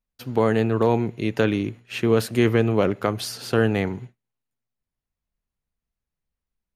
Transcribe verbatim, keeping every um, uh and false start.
Born in Rome, Italy, she was given Wellcome's surname.